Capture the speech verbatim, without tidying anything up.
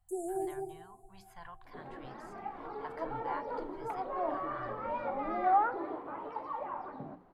from their new resettled countries have come back to visit Galan.